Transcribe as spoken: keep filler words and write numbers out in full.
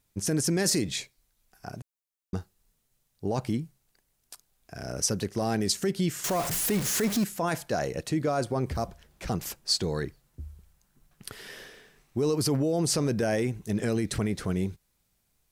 and send us a message. Uh, Lockie. Uh, subject line is Freaky Fri- Freaky Fife Day, a two guys, one cup cunt story. Well, it was a warm summer day in early twenty twenty.